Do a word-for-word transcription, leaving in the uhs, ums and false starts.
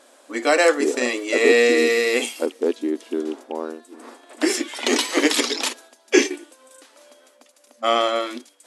We got everything, yeah, yay! I bet you, I bet you it's really boring. um...